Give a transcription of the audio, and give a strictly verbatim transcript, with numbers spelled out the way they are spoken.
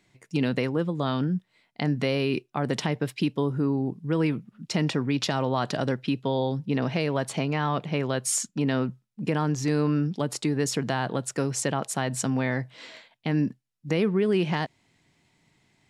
You know, they live alone and they are the type of people who really tend to reach out a lot to other people. You know, hey, let's hang out. Hey, let's, you know, get on Zoom. Let's do this or that. Let's go sit outside somewhere. And they really had